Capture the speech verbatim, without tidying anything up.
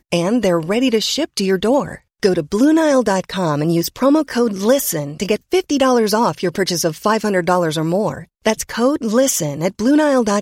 And they're ready to ship to your door. Go to Blue Nile dot com and use promo code LISTEN to get fifty dollars off your purchase of five hundred dollars or more. That's code LISTEN at Blue Nile dot